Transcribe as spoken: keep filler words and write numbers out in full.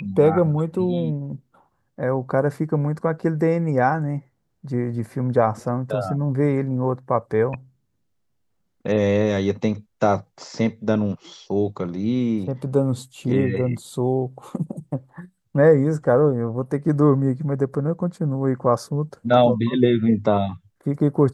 Pega muito Aí, um, é, o cara fica muito com aquele D N A, né? De, de filme de ação, então você tá, não vê ele em outro papel. é, aí tem que estar sempre dando um soco ali. Sempre dando uns tiros, dando soco. Não é isso, cara. Eu vou ter que dormir aqui, mas depois nós continuamos aí com o assunto. Não, Tá bom? beleza, então. Fica aí curtindo.